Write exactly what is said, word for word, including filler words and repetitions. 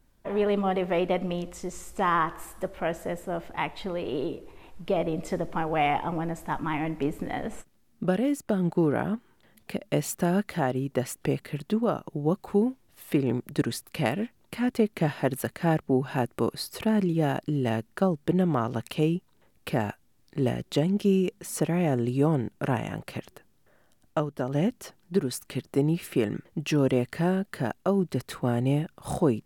It really motivated me to start the process of actually getting to the point where I want to start my own business. برز بانگورا که استا کاری دست پیکردووە وەکو فیلم دروستکەر کاتێک کە هەرزەکار بوو هات بۆ ئوسترالیا لەگەڵ بنەماڵەکەی کە لە جەنگی سرایە لیۆن ڕایان کرد. ئەو دەڵێت دروستکردنی فیلم جۆرێکە کە ئەو دەتوانێت خۆی